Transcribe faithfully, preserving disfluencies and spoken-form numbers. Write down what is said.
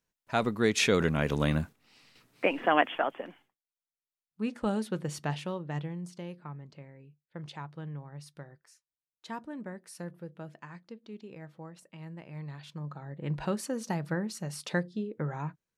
Have a great show tonight, Elena. Thanks so much, Felton. We close with a special Veterans Day commentary from Chaplain Norris Burks. Chaplain Burks served with both active duty Air Force and the Air National Guard in posts as diverse as Turkey, Iraq,